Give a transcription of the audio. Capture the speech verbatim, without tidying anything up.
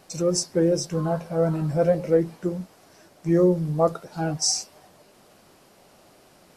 Rules players do not have an inherent right to view mugged hands.